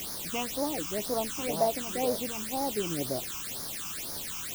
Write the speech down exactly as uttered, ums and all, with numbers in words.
That's right. That's what I'm saying. Back in the days, we didn't have any of that.